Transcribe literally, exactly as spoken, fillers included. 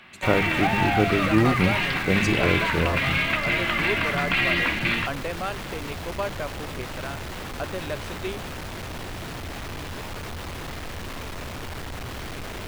gegenüber der Jugend, wenn sie alt werden.